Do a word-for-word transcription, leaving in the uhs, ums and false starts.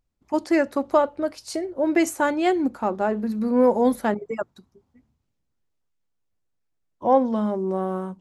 Potaya topu atmak için on beş saniyen mi kaldı? Ay, biz bunu on saniyede yaptık. Allah Allah.